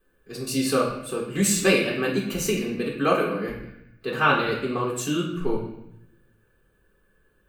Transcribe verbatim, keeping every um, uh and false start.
hvad skal man sige, så, så lyssvag, at man ikke kan se den med det blotte øje. Den har en, en magnitude på